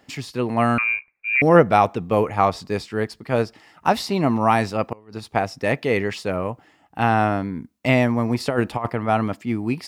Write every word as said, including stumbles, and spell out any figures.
interested to learn more about the boathouse districts because I've seen them rise up over this past decade or so. Um, and when we started talking about them a few weeks